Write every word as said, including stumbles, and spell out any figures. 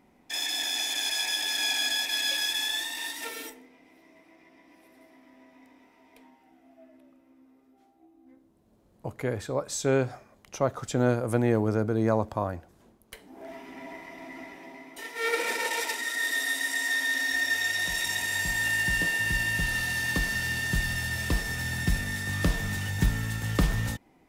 Okay, so let's uh, try cutting a, a veneer with a bit of yellow pine.